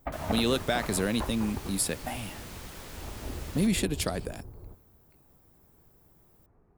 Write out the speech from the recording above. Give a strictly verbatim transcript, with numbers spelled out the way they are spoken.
When you look back, is there anything you say, man, maybe should have tried that?